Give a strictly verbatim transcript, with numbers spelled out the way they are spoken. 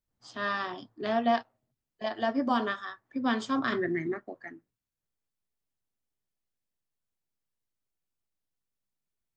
ใช่แล้วแล้วแล้วแล้วพี่บอลนะคะพี่บอลชอบอ่านแบบไหนมากกว่ากัน